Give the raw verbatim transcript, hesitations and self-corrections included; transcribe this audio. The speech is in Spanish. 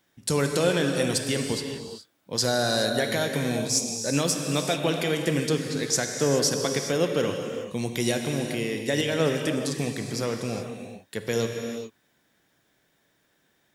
Sobre todo en, el, en los tiempos. O sea, ya cada como... No, no tal cual que veinte minutos exactos sepa qué pedo, pero como que ya como que... Ya llegando a los veinte minutos como que empieza a ver como... ¿Qué pedo?